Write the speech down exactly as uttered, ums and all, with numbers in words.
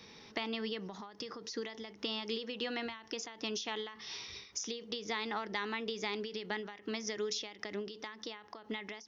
पहने हुए बहुत ही खूबसूरत लगते हैं। अगली वीडियो में मैं आपके साथ इंशाल्लाह स्लीव डिज़ाइन और दामन डिज़ाइन भी रिबन वर्क में ज़रूर शेयर करूँगी, ताकि आपको अपना ड्रेस